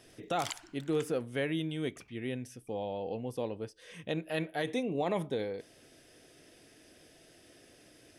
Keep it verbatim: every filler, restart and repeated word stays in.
Tough. It was a very new experience for almost all of us. And and I think one of the